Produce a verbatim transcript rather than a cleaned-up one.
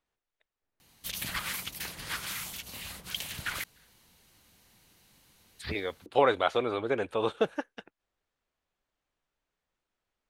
Sí, pobres masones, los meten en todo.